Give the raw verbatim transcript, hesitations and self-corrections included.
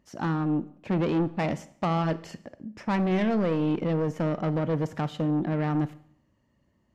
um, through the inquest, but primarily there was a, a lot of discussion around the